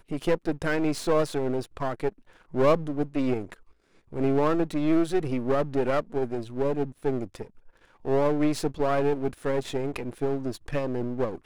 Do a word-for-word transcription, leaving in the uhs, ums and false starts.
He kept a tiny saucer in his pocket, rubbed with the ink. When he wanted to use it, he rubbed it up with his wetted fingertip, or resupplied it with fresh ink and filled his pen and wrote.